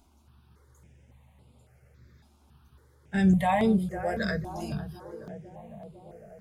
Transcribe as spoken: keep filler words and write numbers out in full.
I'm dying for what I believe.